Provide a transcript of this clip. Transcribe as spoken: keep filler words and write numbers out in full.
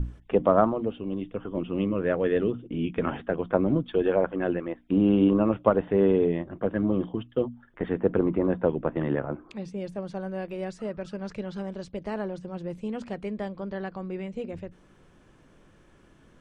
que pagamos los suministros que consumimos de agua y de luz y que nos está costando mucho llegar a final de mes. Y no nos parece nos parece muy injusto que se esté permitiendo esta ocupación ilegal. Sí, estamos hablando de aquellas eh, personas que no saben respetar a los demás vecinos, que atentan contra la convivencia y que efectivamente